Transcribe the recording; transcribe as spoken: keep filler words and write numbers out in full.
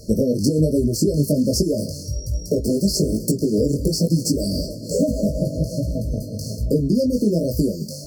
llena de ilusión y fantasía, o puede ser tu peor pesadilla. Envíame tu narración